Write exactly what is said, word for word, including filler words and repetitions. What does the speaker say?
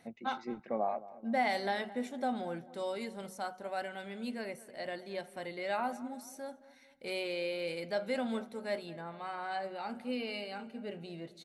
E ti ci sei Ma trovata. bella, mi è piaciuta molto. Io sono stata a trovare una mia amica che s- era lì a fare l'Erasmus e davvero molto carina, ma anche, anche per viverci